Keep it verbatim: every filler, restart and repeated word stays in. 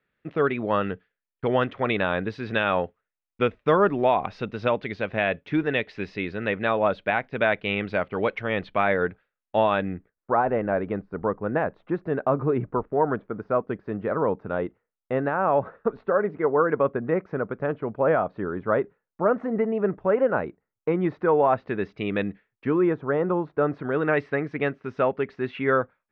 one thirty-one to one twenty-nine. This is now the third loss that the Celtics have had to the Knicks this season. They've now lost back-to-back games after what transpired on Friday night against the Brooklyn Nets. Just an ugly performance for the Celtics in general tonight. And now I'm starting to get worried about the Knicks in a potential playoff series, right? Brunson didn't even play tonight, and you still lost to this team. And Julius Randle's done some really nice things against the Celtics this year.